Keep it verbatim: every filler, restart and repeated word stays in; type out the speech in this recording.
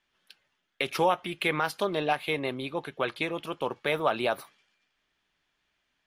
Echó a pique más tonelaje enemigo que cualquier otro torpedo aliado.